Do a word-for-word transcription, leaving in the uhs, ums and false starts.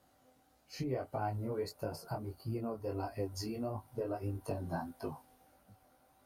Ŝia panjo estas amikino de la edzino de la intendanto.